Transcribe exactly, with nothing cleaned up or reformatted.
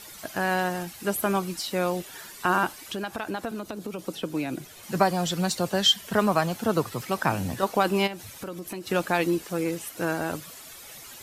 e, zastanowić się, a czy na, na pewno tak dużo potrzebujemy. Dbanie o żywność to też promowanie produktów lokalnych. Dokładnie, producenci lokalni to jest e,